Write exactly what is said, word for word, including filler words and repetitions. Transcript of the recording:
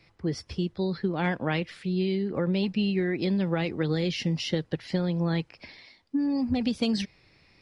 with people who aren't right for you, or maybe you're in the right relationship but feeling like hmm, maybe things